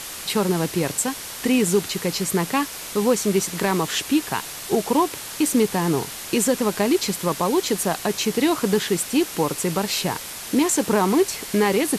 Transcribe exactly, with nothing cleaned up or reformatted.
черного перца, три зубчика чеснока, восемьдесят граммов шпика, укроп и сметану. Из этого количества получится от четырёх до шести порций борща. Мясо промыть, нарезать